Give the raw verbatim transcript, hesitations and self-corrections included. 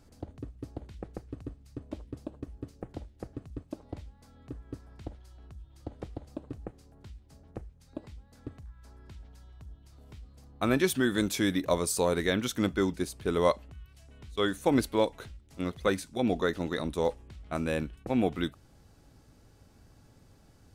And then just moving to the other side again, I'm just going to build this pillar up. So from this block, I'm going to place one more grey concrete on top, and then one more blue